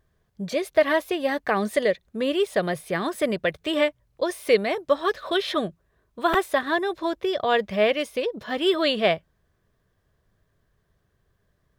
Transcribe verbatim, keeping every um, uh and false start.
जिस तरह से यह काउंसलर मेरी समस्याओं से निपटती है उससे मैं बहुत खुश हूँ। वह सहानुभूति और धैर्य से भरी हुई है।